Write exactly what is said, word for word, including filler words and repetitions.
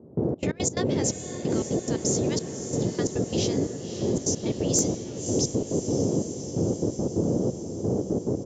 Tourism has been undergoing some serious transformations in recent years.